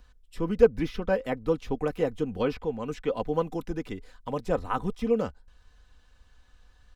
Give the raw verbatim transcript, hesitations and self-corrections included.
ছবিটার দৃশ্যটায় একদল ছোকরাকে একজন বয়স্ক মানুষকে অপমান করতে দেখে আমার যা রাগ হচ্ছিল না!